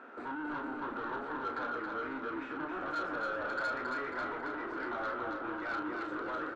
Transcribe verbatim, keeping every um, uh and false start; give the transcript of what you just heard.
da categoria da categoria